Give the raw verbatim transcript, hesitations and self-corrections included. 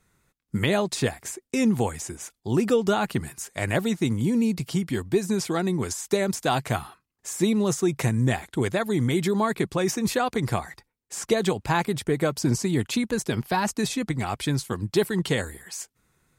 Mail checks, invoices, legal documents, and everything you need to keep your business running with Stamps dot com. Seamlessly connect with every major marketplace and shopping cart. Schedule package pickups and see your cheapest and fastest shipping options from different carriers.